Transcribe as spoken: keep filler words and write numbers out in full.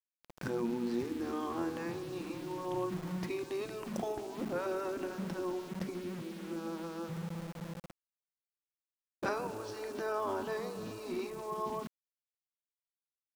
أو زد عليه ورتل القرآن ترتيلا أو زد عليه